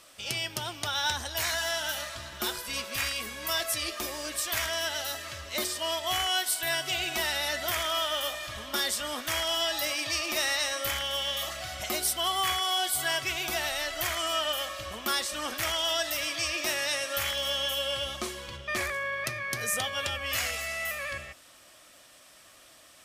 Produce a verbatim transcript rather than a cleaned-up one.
إمام أهلا وقتی فیمتی کوچه عشق و عشقیه دو مجنون و لیلیه دو عشق و عشقیه دو مجنون و لیلیه دو زاغلامی